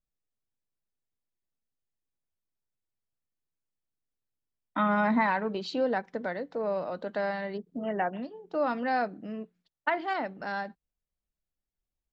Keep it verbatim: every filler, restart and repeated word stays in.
আহ হ্যাঁ, আরো বেশিও লাগতে পারে, তো অতটা রিস্ক নিয়ে লাভ নেই। তো আমরা উম, আর হ্যাঁ,